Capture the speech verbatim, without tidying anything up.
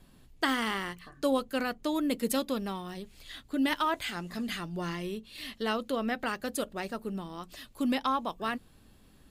แต่ตัวกระตุ้นเนี่ยคือเจ้าตัวน้อยคุณแม่อ้อถามคำถามไว้แล้วตัวแม่ปลาก็จดไว้กับคุณหมอคุณแม่อ้อบอกว่า